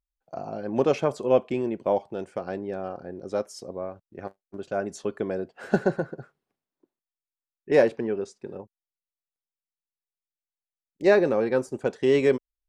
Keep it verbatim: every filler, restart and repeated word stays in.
äh, im Mutterschaftsurlaub gingen. Die brauchten dann für ein Jahr einen Ersatz, aber die haben sich leider nie zurückgemeldet. Ja, ich bin Jurist, genau. Ja, genau, die ganzen Verträge